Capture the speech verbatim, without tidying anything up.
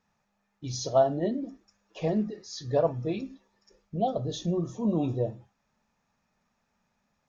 Isɣanen kkan-d seg Rebbi neɣ d asnulfu n umdan?